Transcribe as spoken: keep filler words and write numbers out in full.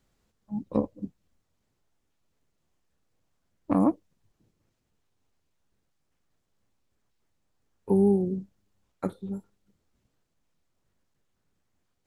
اه. اه. اوه. الله.